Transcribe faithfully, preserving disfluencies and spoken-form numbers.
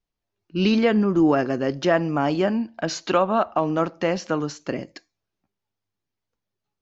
L'illa noruega de Jan Mayen es troba al nord-est de l'estret.